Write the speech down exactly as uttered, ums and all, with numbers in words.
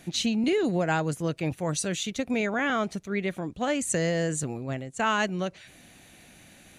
She knew what I was looking for, so she took me around to three different places, and we went inside and looked.